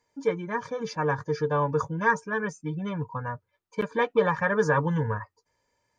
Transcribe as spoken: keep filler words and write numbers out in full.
جدیدن خیلی شلخته شدم و به خونه اصلا رسیدگی نمی‌کنم. تفلک بالاخره به زبون اومد.